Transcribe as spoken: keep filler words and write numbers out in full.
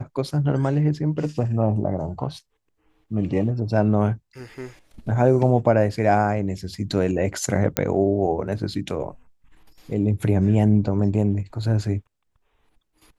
cosas normales de siempre, pues no es la gran cosa, ¿me entiendes? O sea, no es, Ujú. no es algo como para decir, ay, necesito el extra G P U o necesito el enfriamiento, ¿me entiendes? Cosas así.